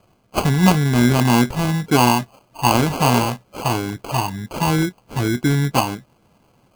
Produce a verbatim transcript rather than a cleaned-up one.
請問你有冇聽過海下球塘區喺邊度？